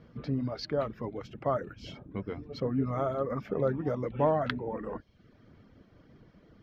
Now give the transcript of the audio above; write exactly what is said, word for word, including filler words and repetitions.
the team I scouted for was the Pirates. Okay. So, you know, I, I feel like we got a little bond going on.